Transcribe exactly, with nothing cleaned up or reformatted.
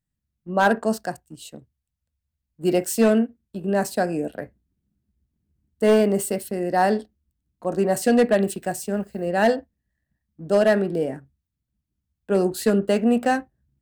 Marcos Castillo. Dirección: Ignacio Aguirre. T N C Federal, Coordinación de Planificación General, Dora Milea. Producción técnica,